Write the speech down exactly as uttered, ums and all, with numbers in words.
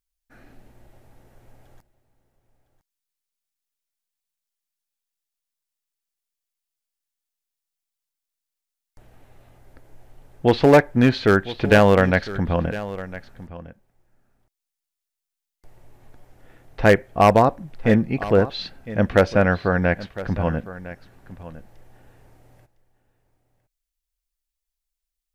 We'll select New Search we'll to download our next component. Download our next component. Type A B O P in Eclipse in and press Eclipse Enter for our next component. For our next component.